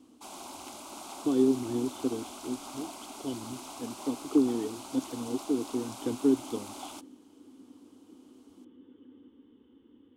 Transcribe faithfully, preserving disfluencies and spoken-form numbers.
Leiomyositis is most common in tropical areas but can also occur in temperate zones.